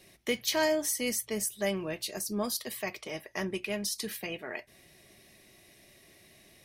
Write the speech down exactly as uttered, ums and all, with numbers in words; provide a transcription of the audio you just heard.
The child sees this language as most effective and begins to favor it.